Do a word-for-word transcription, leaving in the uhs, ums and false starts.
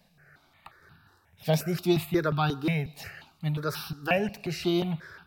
Ich weiß nicht, wie es dir dabei geht, wenn du das Weltgeschehen